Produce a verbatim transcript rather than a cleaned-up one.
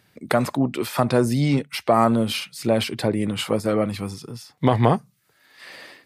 ganz gut Fantasie-Spanisch slash Italienisch. Ich weiß selber nicht, was es ist. Mach mal.